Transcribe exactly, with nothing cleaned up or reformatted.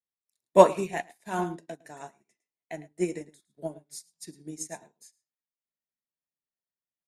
but he had found a guide and didn't want to miss out.